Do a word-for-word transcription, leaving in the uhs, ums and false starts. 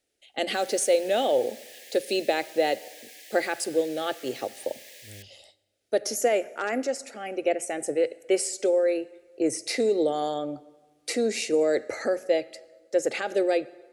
and how to say no to feedback that perhaps will not be helpful. Right. But to say, I'm just trying to get a sense of it, this story is too long, too short, perfect, does it have the right